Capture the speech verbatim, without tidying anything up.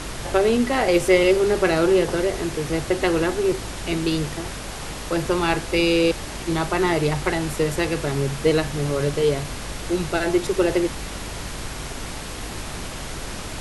Para Vinca, ese es una parada obligatoria, entonces es espectacular porque en Vinca puedes tomarte una panadería francesa que para mí es de las mejores de allá. Un pan de chocolate que